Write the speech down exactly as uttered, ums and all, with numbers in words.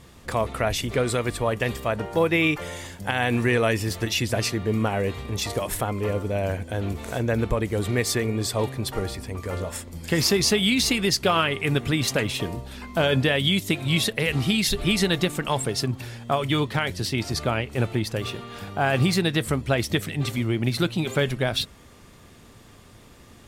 car crash. He goes over to identify the body and realises that she's actually been married and she's got a family over there, and, and then the body goes missing and this whole conspiracy thing goes off. Okay, so so you see this guy in the police station and uh, you think you and he's he's in a different office, and oh, your character sees this guy in a police station and he's in a different place, different interview room, and he's looking at photographs